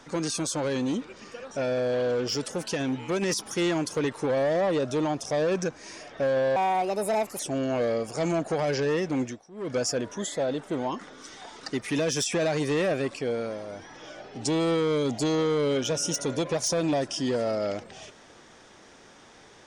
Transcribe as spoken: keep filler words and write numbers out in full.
Les conditions sont réunies. Euh, je trouve qu'il y a un bon esprit entre les coureurs, il y a de l'entraide. Euh, il y a des élèves qui sont euh, vraiment encouragés, donc du coup, bah, ça les pousse à aller plus loin. Et puis là, je suis à l'arrivée avec euh, deux, deux, j'assiste deux personnes là qui... Euh,